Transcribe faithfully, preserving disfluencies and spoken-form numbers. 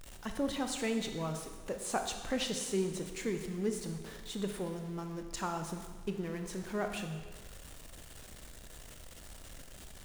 I thought how strange it was that such precious seeds of truth and wisdom should have fallen among the tares of ignorance and corruption.